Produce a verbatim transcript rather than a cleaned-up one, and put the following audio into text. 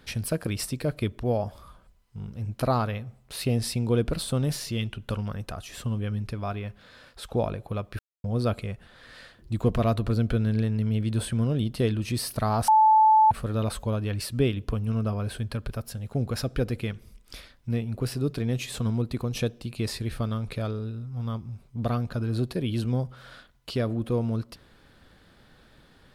scienza cristica che può entrare sia in singole persone sia in tutta l'umanità. Ci sono ovviamente varie scuole, quella più famosa che, di cui ho parlato per esempio nelle, nei miei video sui monoliti, è il Lucis Strass, fuori dalla scuola di Alice Bailey, poi ognuno dava le sue interpretazioni. Comunque sappiate che in queste dottrine ci sono molti concetti che si rifanno anche a una branca dell'esoterismo che ha avuto molti